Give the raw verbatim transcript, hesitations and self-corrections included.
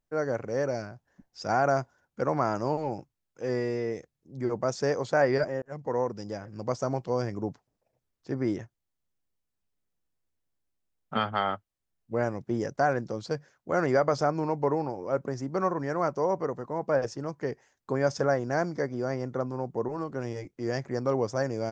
la carrera, Sara, pero mano, eh, yo pasé, o sea, era, era por orden ya, no pasamos todos en grupo. Sí, pilla. Ajá. Bueno, pilla, tal. Entonces, bueno, iba pasando uno por uno. Al principio nos reunieron a todos, pero fue como para decirnos que cómo iba a ser la dinámica, que iban ahí entrando uno por uno, que nos i- iban escribiendo al WhatsApp y nos iban